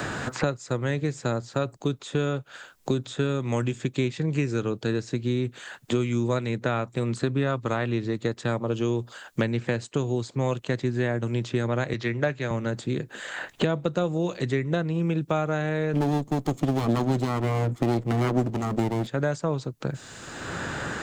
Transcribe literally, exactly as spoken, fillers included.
साथ समय के साथ-साथ कुछ कुछ मॉडिफ़िकेशन की ज़रूरत है। जैसे कि जो युवा नेता आते हैं, उनसे भी आप राय लीजिए कि अच्छा हमारा जो मैनिफेस्टो हो, उसमें और क्या चीज़ें ऐड होनी चाहिए, हमारा एजेंडा क्या होना चाहिए। क्या पता वो एजेंडा नहीं मिल पा रहा है लोगों को, तो फिर वो अलग हो जा रहे हैं, फिर एक नया गुट बना दे रहे हैं, शायद ऐसा हो सकता है।